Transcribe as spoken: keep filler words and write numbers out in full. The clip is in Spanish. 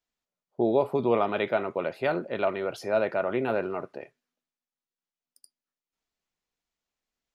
Jugó fútbol americano colegial en la Universidad de Carolina del Norte.